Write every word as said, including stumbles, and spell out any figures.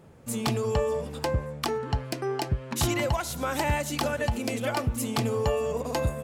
Tino. She dey wash my hair, she gonna give me strong Tino.